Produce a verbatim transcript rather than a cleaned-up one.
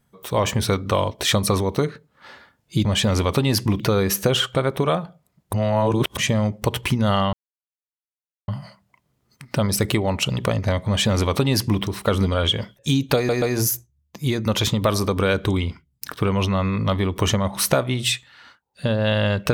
od osiemset do tysiąca złotych i ono się nazywa. To nie jest Bluetooth, to jest też klawiatura. Ono się podpina. Tam jest takie łącze, nie pamiętam jak ono się nazywa. To nie jest Bluetooth w każdym razie. I to jest jednocześnie bardzo dobre etui, które można na wielu poziomach ustawić. Też